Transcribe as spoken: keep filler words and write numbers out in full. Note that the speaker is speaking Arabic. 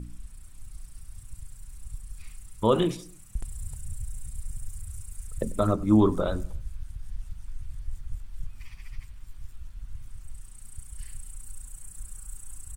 خالص. بقى بيور بقى انت.